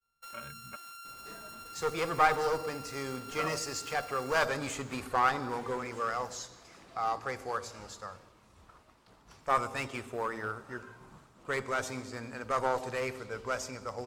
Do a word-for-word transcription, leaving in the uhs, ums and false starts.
So if you have a Bible open to Genesis chapter eleven, you should be fine. We won't go anywhere else. Uh, I'll pray for us and we'll start. Father, thank you for your, your great blessings, and, and above all today for the blessing of the Holy